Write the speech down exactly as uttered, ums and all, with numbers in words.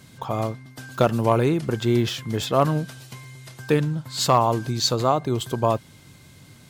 ਧੋਖਾ ਕਰਨ ਵਾਲੇ ਬ੍ਰਜੇਸ਼ ਮਿਸ਼ਰਾ ਨੂੰ ਤਿੰਨ ਸਾਲ ਦੀ ਸਜ਼ਾ ਅਤੇ ਉਸ ਤੋਂ ਬਾਅਦ